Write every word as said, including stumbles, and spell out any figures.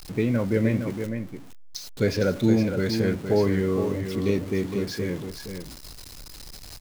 proteína, obviamente, obviamente. Puede ser atún, puede ser, puede ser pollo, puede ser filete, puede ser... Puede ser